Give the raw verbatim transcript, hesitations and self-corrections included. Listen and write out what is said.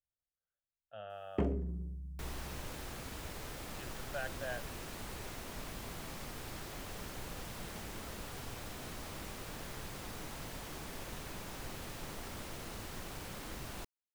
um, is the fact that